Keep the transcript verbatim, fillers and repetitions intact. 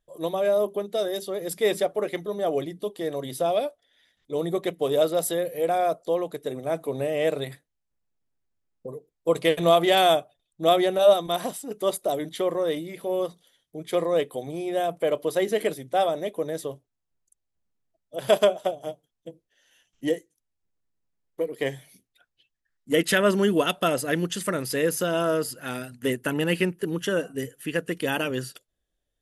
No me había dado cuenta de eso, ¿eh? Es que decía, por ejemplo, mi abuelito que en Orizaba, lo único que podías hacer era todo lo que terminaba con E R, por- porque no había, no había nada más. Entonces había un chorro de hijos, un chorro de comida, pero pues ahí se ejercitaban, ¿eh? Con eso. Y, hay- pero qué. Y hay chavas muy guapas, hay muchas francesas, ah, de, también hay gente, mucha de, fíjate que árabes.